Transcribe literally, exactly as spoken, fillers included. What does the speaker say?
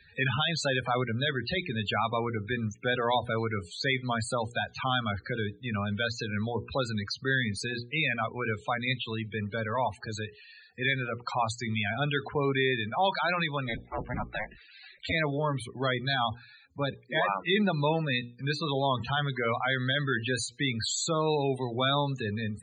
In hindsight, if I would have never taken the job, I would have been better off. I would have saved myself that time. I could have, you know, invested in more pleasant experiences, and I would have financially been better off because it, it ended up costing me. I underquoted, and all. I don't even want to open up that can of worms right now. But wow. at, in the moment, and this was a long time ago, I remember just being so overwhelmed and, and